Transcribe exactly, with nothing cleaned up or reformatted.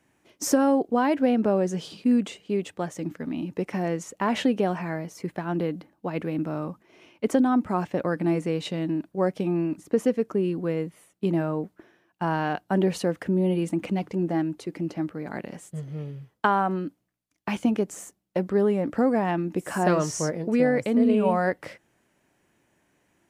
So Wide Rainbow is a huge, huge blessing for me because Ashley Gale Harris, who founded Wide Rainbow, it's a nonprofit organization working specifically with, you know, uh, underserved communities and connecting them to contemporary artists. Mm-hmm. Um, I think it's a brilliant program because so we're in New York.